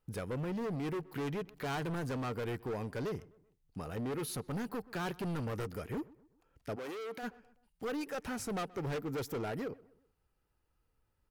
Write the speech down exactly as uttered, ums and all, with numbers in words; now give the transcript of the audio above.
जब मैले मेरो क्रेडिट कार्डमा जम्मा गरेको अङ्कले मलाई मेरो सपनाको कार किन्न मद्दत गर्यो तब यो एउटा परिकथा समाप्त भएको जस्तो लाग्यो।